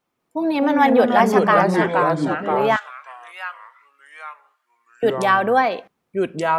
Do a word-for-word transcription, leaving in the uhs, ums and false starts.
พรุ่งนี้มันวันหยุดราชการนะหรือยังหยุดยาวด้วยหยุดยาว